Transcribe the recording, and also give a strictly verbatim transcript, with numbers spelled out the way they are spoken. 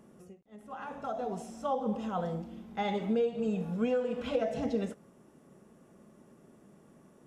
And so I thought that was so compelling, and it made me really pay attention.